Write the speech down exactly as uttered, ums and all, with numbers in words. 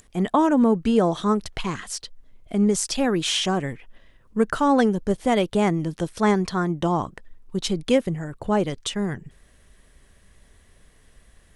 An automobile honked past, and Miss Terry shuddered, recalling the pathetic end of the Flanton dog, which had given her quite a turn.